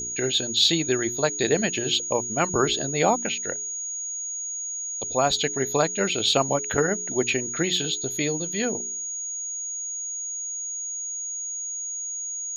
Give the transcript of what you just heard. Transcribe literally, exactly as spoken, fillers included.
and see the reflected images of members in the orchestra. The plastic reflectors are somewhat curved, which increases the field of view.